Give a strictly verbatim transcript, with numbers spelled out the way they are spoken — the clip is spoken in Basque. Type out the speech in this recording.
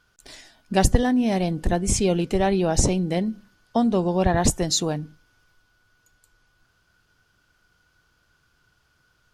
Gaztelaniaren tradizio literarioa zein den ondo gogorarazten zuen.